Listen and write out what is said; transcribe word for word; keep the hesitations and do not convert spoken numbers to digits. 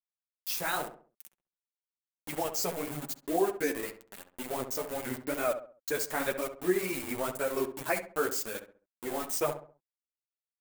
challenge. He wants someone who's orbiting. He wants someone who's going to just kind of agree. He wants that little tight person. He wants some